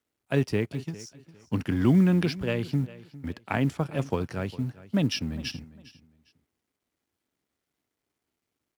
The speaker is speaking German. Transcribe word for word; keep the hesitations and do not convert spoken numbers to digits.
Alltägliches und gelungenen Gesprächen mit einfach erfolgreichen Menschenmenschen.